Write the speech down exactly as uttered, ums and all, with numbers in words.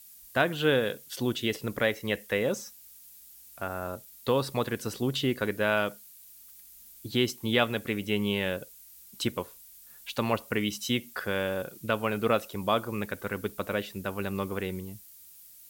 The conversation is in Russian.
Также в случае, если на проекте нет ТС, то смотрятся случаи, когда есть неявное приведение типов, что может привести к довольно дурацким багам, на которые будет потрачено довольно много времени.